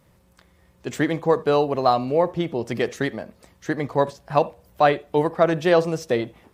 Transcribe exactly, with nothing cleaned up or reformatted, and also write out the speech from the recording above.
The treatment court bill would allow more people to get treatment. Treatment courts help fight overcrowded jails in the state